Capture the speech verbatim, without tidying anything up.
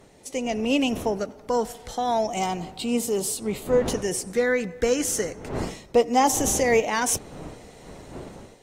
Interesting and meaningful that both Paul and Jesus refer to this very basic but necessary aspect